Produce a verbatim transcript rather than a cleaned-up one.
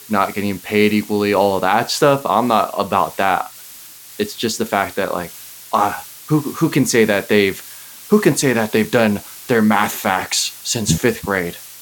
not getting paid equally, all of that stuff. I'm not about that. It's just the fact that like, uh, who who can say that they've who can say that they've done their math facts since fifth grade?